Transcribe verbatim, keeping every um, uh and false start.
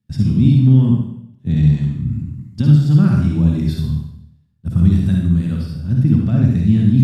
hacer lo mismo. Eh, ya no se usa más igual eso. La familia es tan numerosa. Antes los padres tenían hijos.